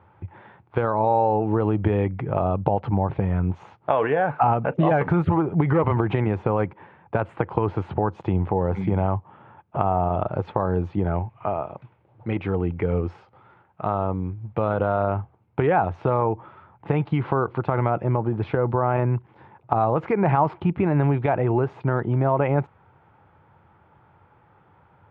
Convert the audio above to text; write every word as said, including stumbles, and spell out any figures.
They're all really big uh, Baltimore fans. Oh, yeah? Uh, that's yeah, because awesome. we grew up in Virginia, so, like, that's the closest sports team for us, you know, uh, as far as, you know, uh, Major League goes. Um, but, uh, but yeah, so thank you for, for talking about M L B The Show, Brian. Uh, let's get into housekeeping, and then we've got a listener email to answer.